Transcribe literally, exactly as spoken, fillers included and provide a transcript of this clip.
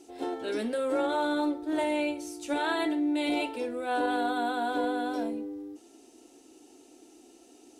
They're in the wrong place, trying to make it right.